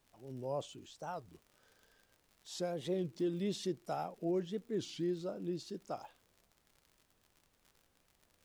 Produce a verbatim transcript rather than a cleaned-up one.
o nosso Estado, se a gente licitar, hoje precisa licitar.